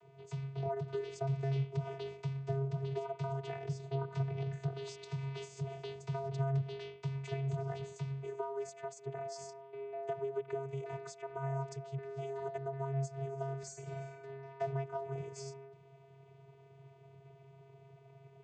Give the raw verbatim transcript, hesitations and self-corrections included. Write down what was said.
Wanna prove something? You gotta apologize for coming in first. It's Peloton. Train for life. You've always trusted us that we would go the extra mile to keep you and the ones you love safe. And like always,